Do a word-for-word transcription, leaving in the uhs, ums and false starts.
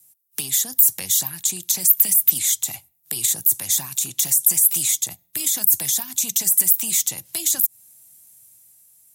Pešec pešači čez cestišče. Pešec pešači čez cestišče. Pešec pešači čez cestišče. Pešec